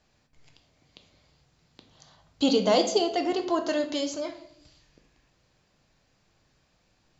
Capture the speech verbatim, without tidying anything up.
передайте это гарри поттеру песня